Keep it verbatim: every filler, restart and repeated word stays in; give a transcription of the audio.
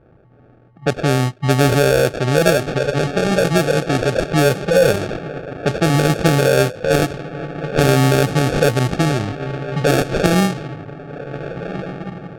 between the reserve and literature, and it's been motivated at U S A between nineteen oh eight and nineteen seventeen. That's